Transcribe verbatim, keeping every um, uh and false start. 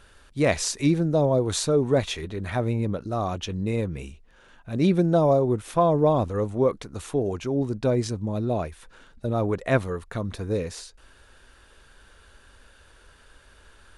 Yes, even though I was so wretched in having him at large and near me, and even though I would far rather have worked at the forge all the days of my life than I would ever have come to this,